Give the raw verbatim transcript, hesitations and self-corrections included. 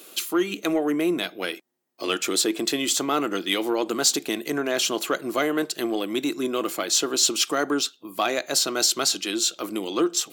is free and will remain that way. AlertsUSA continues to monitor the overall domestic and international threat environment and will immediately notify service subscribers via S M S messages of new alerts